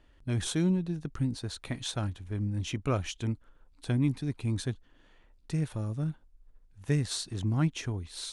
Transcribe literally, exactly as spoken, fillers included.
No sooner did the princess catch sight of him than she blushed, and, turning to the king, said, "Dear father, this is my choice.